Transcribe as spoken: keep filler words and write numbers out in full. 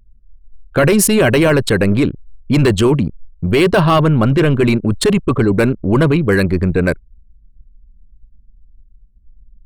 கடைசி அடையாளச் சடங்கில், இந்த ஜோடி வேத-ஹாவன் மந்திரங்களின் உச்சரிப்புகளுடன் உணவை வழங்குகின்றனர்.